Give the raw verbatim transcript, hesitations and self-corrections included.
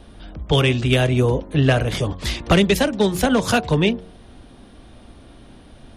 por el diario La Región. Para empezar, Gonzalo Jácome